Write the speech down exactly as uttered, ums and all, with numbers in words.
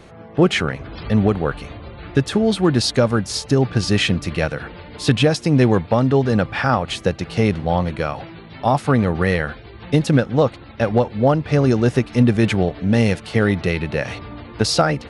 butchering, and woodworking. The tools were discovered still positioned together, suggesting they were bundled in a pouch that decayed long ago, offering a rare, intimate look at what one Paleolithic individual may have carried day to day. The site,